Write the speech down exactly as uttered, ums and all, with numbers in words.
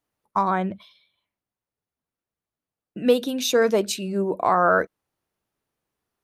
on making sure that you are